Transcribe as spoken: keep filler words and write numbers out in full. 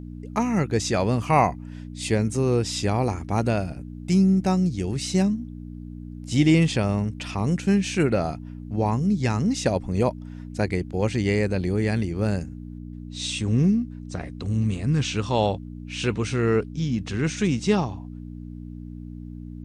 二个小问号选自小喇叭的叮当邮箱。吉林省长春市的王阳小朋友在给博士爷爷的留言里问：熊在冬眠的时候是不是一直睡觉？